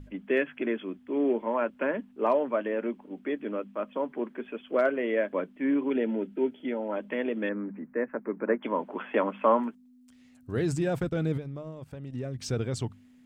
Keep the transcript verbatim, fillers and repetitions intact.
vitesse que les autos auront atteint. Là, on va les regrouper de notre façon pour que ce soit les voitures ou les motos qui ont atteint les mêmes vitesses à peu près qui vont courser ensemble. Race D F est un événement familial qui s'adresse aux